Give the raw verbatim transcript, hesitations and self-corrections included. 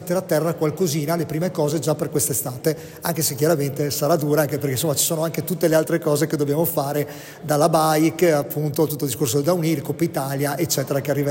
mettere a terra qualcosina, le prime cose già per quest'estate, anche se chiaramente sarà dura, anche perché insomma ci sono anche tutte le altre cose che dobbiamo fare, dalla bike appunto, tutto il discorso del downhill, Coppa Italia eccetera, che arriverà